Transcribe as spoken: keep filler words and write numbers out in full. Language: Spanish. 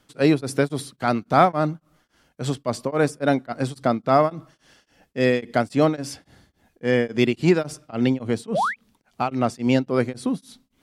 Ellos, este, esos cantaban, esos pastores, eran, esos cantaban eh, canciones eh, dirigidas al niño Jesús, al nacimiento de Jesús.